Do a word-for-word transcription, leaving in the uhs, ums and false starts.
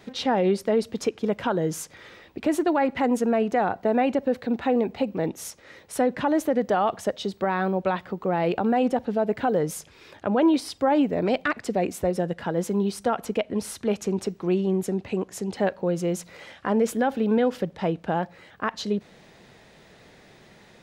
chose those particular colours. Because of the way pens are made up, they're made up of component pigments. So colours that are dark, such as brown or black or grey, are made up of other colours. And when you spray them, it activates those other colours and you start to get them split into greens and pinks and turquoises. And this lovely Milford paper actually